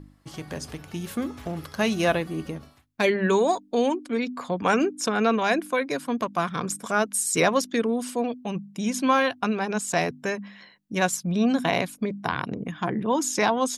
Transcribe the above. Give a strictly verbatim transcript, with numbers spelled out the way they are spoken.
Perspektiven und Karrierewege. Hallo und willkommen zu einer neuen Folge von Papa Hamsterrad, Servus Berufung und diesmal an meiner Seite Jasmin Reif mit Dani. Hallo, servus